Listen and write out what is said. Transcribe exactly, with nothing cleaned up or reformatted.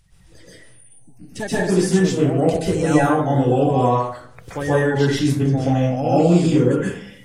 Tech would essentially roll Kaylee out on the low block, player where she's been playing all year,